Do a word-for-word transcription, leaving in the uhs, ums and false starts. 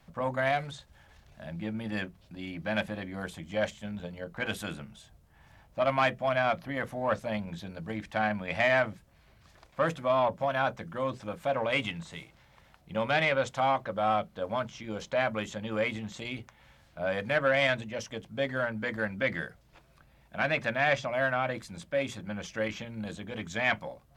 programs and give me the, the benefit of your suggestions and your criticisms. Thought I might point out three or four things in the brief time we have. First of all, point out the growth of a federal agency. You know, many of us talk about uh, once you establish a new agency, uh, it never ends, it just gets bigger and bigger and bigger. And I think the National Aeronautics and Space Administration is a good example.